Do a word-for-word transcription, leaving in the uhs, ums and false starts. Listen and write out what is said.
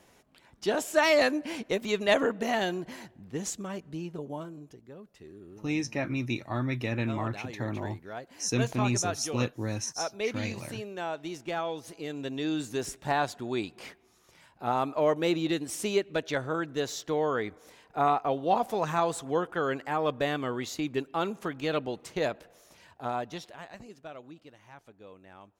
Just saying, if you've never been, this might be the one to go to. Please get me the Armageddon oh, March Eternal, intrigued, right? Symphonies of Split Wrists uh, Maybe trailer. You've seen uh, these gals in the news this past week. Um, or maybe you didn't see it, but you heard this story. Uh, a Waffle House worker in Alabama received an unforgettable tip. Uh, just, I, I think it's about a week and a half ago now.